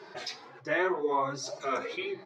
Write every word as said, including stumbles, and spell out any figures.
There was a heap